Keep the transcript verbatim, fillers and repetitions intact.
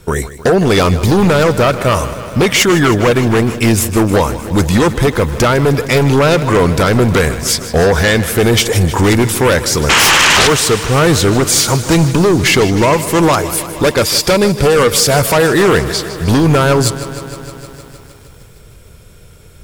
Only on Blue Nile dot com. Make sure your wedding ring is the one with your pick of diamond and lab-grown diamond bands, all hand-finished and graded for excellence. Or surprise her with something blue she'll love for life, like a stunning pair of sapphire earrings. Blue Nile's